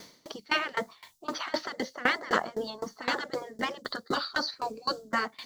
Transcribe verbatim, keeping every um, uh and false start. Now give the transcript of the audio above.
فعلًا أنتِ حاسة بالسعادة، لأ يعني السعادة بالنسبة لي بتتلخص في وجود